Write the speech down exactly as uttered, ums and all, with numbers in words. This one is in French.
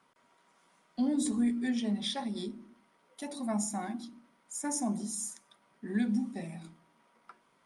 onze rue Eugène Charrier, quatre-vingt-cinq, cinq cent dix, Le Boupère